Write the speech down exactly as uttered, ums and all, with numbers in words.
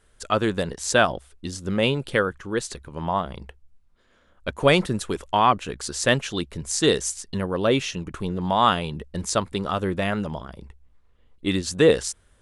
other than itself is the main characteristic of a mind. Acquaintance with objects essentially consists in a relation between the mind and something other than the mind. It is this